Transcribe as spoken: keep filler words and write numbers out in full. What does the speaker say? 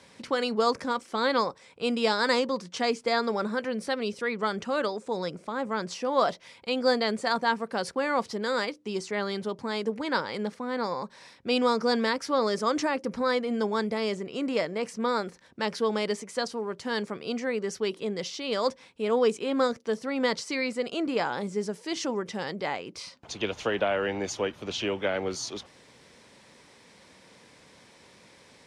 twenty World Cup final. India unable to chase down the one hundred seventy-three run total, falling five runs short. England and South Africa square off tonight. The Australians will play the winner in the final. Meanwhile, Glenn Maxwell is on track to play in the one days in India next month. Maxwell made a successful return from injury this week in the Shield. He had always earmarked the three-match series in India as his official return date. To get a three-dayer in this week for the Shield game was... was